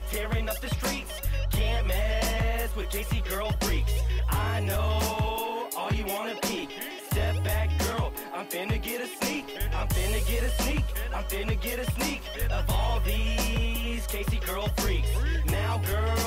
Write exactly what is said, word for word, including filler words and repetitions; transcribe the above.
tearing up the streets. Can't mess with K C girl freaks. I know all you wanna peek. Step back, girl, I'm finna get a sneak. I'm finna get a sneak. I'm finna get a sneak of all these K C girl freaks. Now, girl,